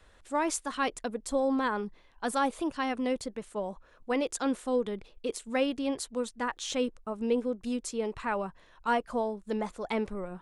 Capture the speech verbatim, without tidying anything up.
Thrice the height of a tall man, as I think I have noted before, when it unfolded, its radiance was that shape of mingled beauty and power I call the Metal Emperor.